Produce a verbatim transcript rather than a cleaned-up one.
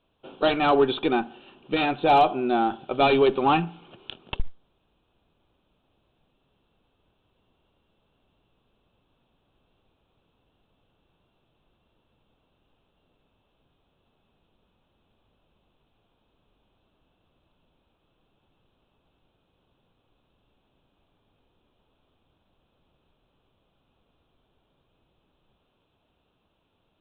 Right now we're just going to advance out and uh, evaluate the line.